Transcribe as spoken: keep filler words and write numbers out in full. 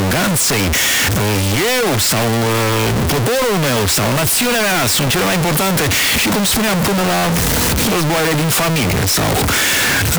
aroganței. Eu sau poporul meu sau națiunea mea sunt cele mai importante și, cum spuneam, până la războaiele din familie sau